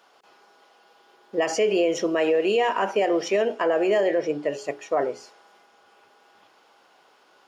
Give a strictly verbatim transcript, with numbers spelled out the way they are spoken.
La serie en su mayoría hace alusión a la vida de los intersexuales.